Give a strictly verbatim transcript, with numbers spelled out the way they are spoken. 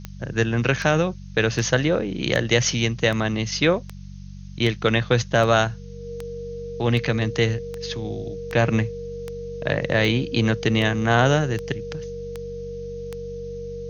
del enrejado, pero se salió y al día siguiente amaneció y el conejo estaba únicamente su carne eh, ahí y no tenía nada de tripas.